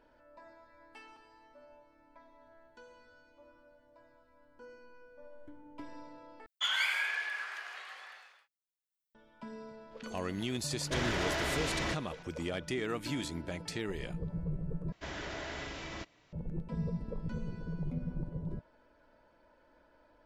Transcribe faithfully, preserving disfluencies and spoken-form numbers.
Our immune system was the first to come up with the idea of using bacteria.